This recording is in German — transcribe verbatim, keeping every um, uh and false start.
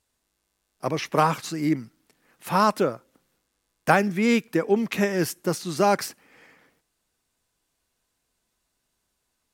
aber sprach zu ihm: Vater, dein Weg der Umkehr ist, dass du sagst,